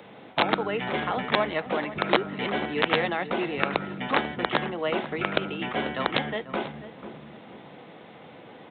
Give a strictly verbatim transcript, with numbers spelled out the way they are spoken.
All the way from California for an exclusive interview here in our studio. Plus, we're giving away free C Ds, so don't miss it.